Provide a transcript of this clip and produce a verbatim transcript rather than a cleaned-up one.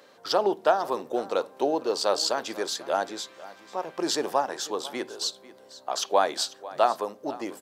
já lutavam contra todas as adversidades para preservar as suas vidas, as quais davam o devido